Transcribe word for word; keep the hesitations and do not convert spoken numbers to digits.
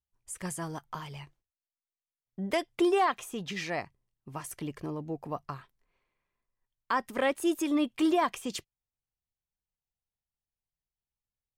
— сказала Аля. «Да кляксич же!» — воскликнула буква «А». «Отвратительный кляксич!»